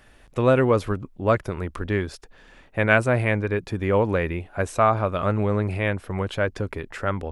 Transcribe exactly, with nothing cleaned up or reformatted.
The letter was reluctantly produced, and as I handed it to the old lady, I saw how the unwilling hand from which I took it trembled.